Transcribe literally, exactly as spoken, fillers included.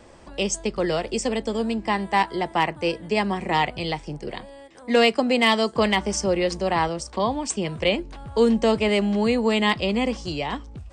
este color y sobre todo me encanta la parte de amarrar en la cintura. Lo he combinado con accesorios dorados como siempre, un toque de muy buena energía